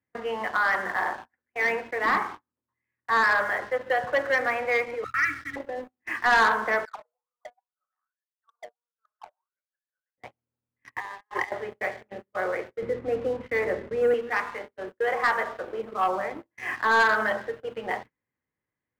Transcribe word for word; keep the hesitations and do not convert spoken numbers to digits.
working on uh, preparing for that. Um, just a quick reminder if you are citizens, um, there are uh, as we start to move forward. So just making sure to really practice those good habits that we have all learned. Um, so keeping that